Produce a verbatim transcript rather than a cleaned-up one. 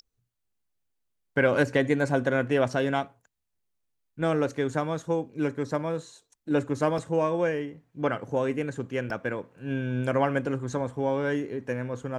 Pero es que hay tiendas alternativas. Hay una. No, los que usamos, Hu- los que usamos, los que usamos Huawei. Bueno, Huawei tiene su tienda, pero mm, normalmente los que usamos Huawei eh, tenemos una